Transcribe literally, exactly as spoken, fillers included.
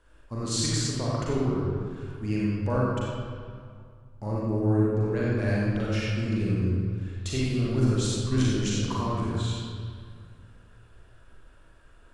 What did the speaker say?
On the sixth of October, we embarked on board the Red Man Dutch Indian, taking with us the prisoners and convicts.